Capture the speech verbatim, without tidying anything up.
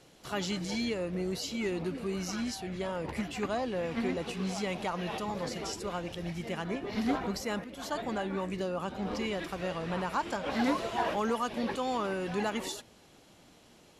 Tragédie, mais aussi de poésie, ce lien culturel que la Tunisie incarne tant dans cette histoire avec la Méditerranée. Mm-hmm. Donc c'est un peu tout ça qu'on a eu envie de raconter à travers Manarat, mm-hmm. en le racontant de la rive